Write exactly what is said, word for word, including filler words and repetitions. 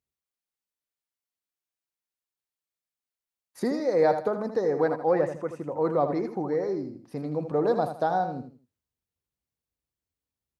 Sí, eh, actualmente, bueno, hoy así por decirlo, hoy lo abrí, jugué y sin ningún problema. Están